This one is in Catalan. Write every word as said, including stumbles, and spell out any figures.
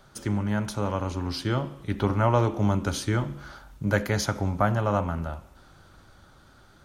testimoniança de la resolució i torneu la documentació de què s'acompanya la demanda.